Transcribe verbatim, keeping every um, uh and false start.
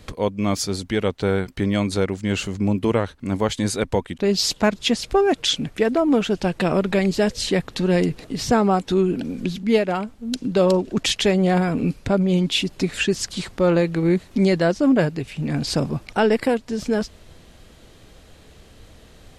od nas zbiera te pieniądze również w mundurach właśnie z epoki. To jest wsparcie społeczne. Wiadomo, że taka organizacja, która sama tu zbiera do uczczenia pamięci tych wszystkich poległych, nie dadzą rady finansowo. Ale każdy z nas